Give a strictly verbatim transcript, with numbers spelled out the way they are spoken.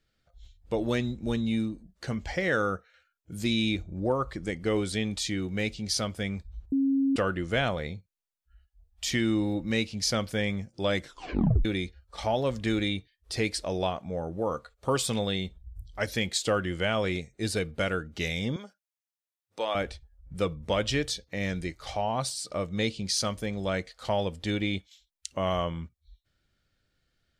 But when when you compare the work that goes into making something Stardew Valley to making something like Call of Duty, Call of Duty takes a lot more work. Personally, I think Stardew Valley is a better game, but the budget and the costs of making something like Call of Duty, um,